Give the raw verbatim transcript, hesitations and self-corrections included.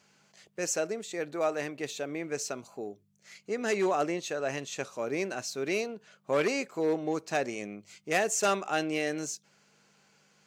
פסלים שירדו עליהם גשמים ושמחו. אם היו עלין שלהן שחורין אסורין, הוריקו מותרין. You had some onions